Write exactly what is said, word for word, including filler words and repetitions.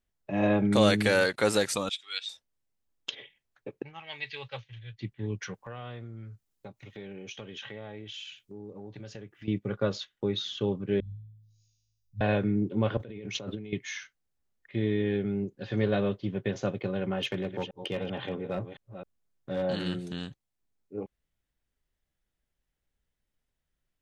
Qual é que Ahm, é, quais é que são as que vês? Normalmente eu acabo por ver tipo true crime, acabo por ver histórias reais. O- a última série que vi por acaso foi sobre ahm, uma rapariga nos Estados Unidos que hum, a família adotiva pensava que ela era mais velha do que era na realidade. Ahm, Uhum.